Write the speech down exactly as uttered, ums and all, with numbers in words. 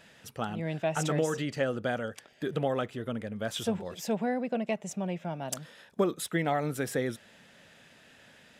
plan. Your investors. And the more detail, the better, the, the more likely you're going to get investors so, on board. So where are we going to get this money from, Adam? Well, Screen Ireland, as they say, is